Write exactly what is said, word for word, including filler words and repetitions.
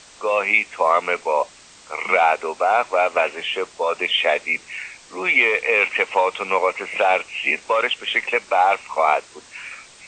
گاهی توأم با رعد و برق و وزش باد شدید. روی ارتفاعات و نقاط سردسیر بارش به شکل برف خواهد بود.